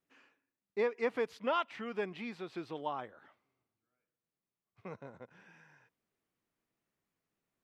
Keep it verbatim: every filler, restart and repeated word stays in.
If, if it's not true, then Jesus is a liar.